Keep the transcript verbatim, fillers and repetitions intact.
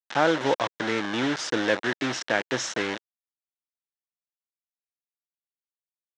फिलहाल वो अपने न्यू सेलिब्रिटी स्टेटस से